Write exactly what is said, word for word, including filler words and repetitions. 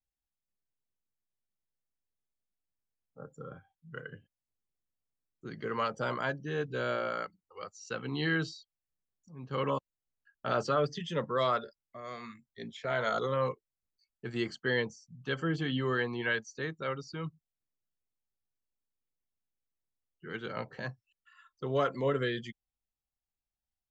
That's a very that's a good amount of time. I did uh, about seven years in total. Uh, so I was teaching abroad um, in China. I don't know if the experience differs, or you were in the United States, I would assume. Georgia, okay. So what motivated you?